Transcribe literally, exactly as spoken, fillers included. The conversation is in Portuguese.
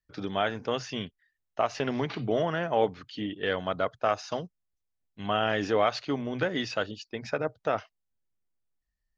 tudo mais. Então, assim, tá sendo muito bom, né? Óbvio que é uma adaptação, mas eu acho que o mundo é isso, a gente tem que se adaptar.